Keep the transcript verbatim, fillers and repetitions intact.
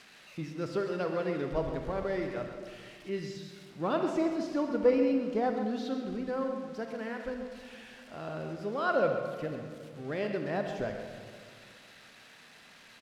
He's certainly not running in the Republican primary. Uh, is Ron DeSantis still debating Gavin Newsom? Do we know? Is that going to happen? Uh, there's a lot of kind of random abstract